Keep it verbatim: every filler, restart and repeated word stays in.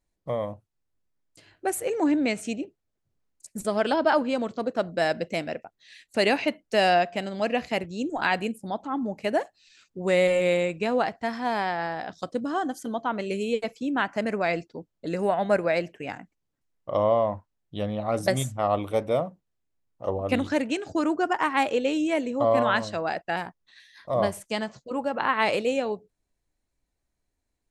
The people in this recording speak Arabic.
اه. بس المهم يا سيدي، ظهر لها بقى وهي مرتبطة ب- بتامر بقى. فراحت، آه، كانوا مرة خارجين وقاعدين في مطعم وكده، وجا وقتها خطيبها نفس المطعم اللي هي فيه مع تامر وعيلته، اللي هو عمر وعيلته يعني. اه يعني بس عازمينها على الغداء او على كانوا ال... خارجين خروجه بقى عائلية، اللي هو كانوا اه. عشاء وقتها. اه. بس كانت خروجه بقى عائلية